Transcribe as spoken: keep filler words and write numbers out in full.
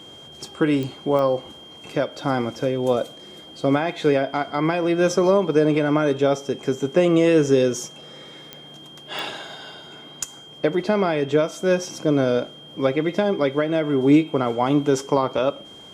It's pretty well kept time, I'll tell you what. So I'm actually, I, I might leave this alone, but then again I might adjust it, because the thing is, is every time I adjust this, it's gonna, like every time, like right now every week when I wind this clock up,